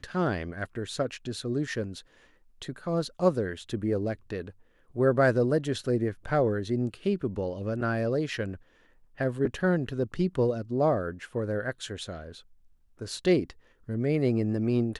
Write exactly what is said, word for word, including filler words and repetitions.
time after such dissolutions to cause others to be elected, whereby the legislative powers incapable of annihilation have returned to the people at large for their exercise, the state remaining in the meantime